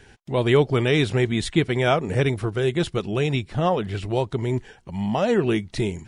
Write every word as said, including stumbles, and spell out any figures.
Well, the Oakland A's may be skipping out and heading for Vegas, but Laney College is welcoming a minor league team.